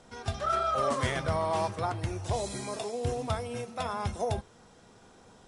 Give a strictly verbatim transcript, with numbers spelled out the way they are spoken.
โอ้แม่ดอกลันทมรู้ไหมตาคม